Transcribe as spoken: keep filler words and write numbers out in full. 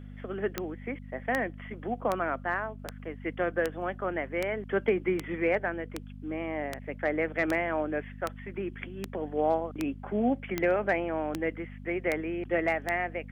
sur le dossier. Ça fait un petit bout qu'on en parle parce que c'est un besoin qu'on avait. Tout est désuet dans notre équipement. Fait qu'il fallait vraiment, on a sorti des prix pour voir les coûts. Puis là, ben, on a décidé d'aller de l'avant avec